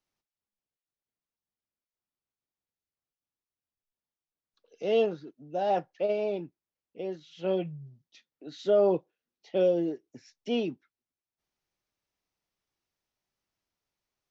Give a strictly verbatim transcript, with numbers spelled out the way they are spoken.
If that pain is so so too steep.